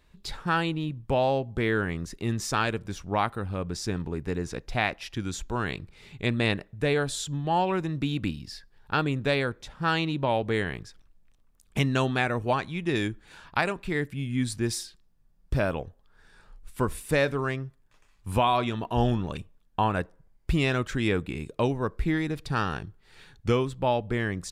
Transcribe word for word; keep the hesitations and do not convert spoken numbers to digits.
tiny ball bearings inside of this rocker hub assembly that is attached to the spring. And man, they are smaller than B Bs. I mean, they are tiny ball bearings. And no matter what you do, I don't care if you use this pedal for feathering volume only on a piano trio gig, over a period of time, those ball bearings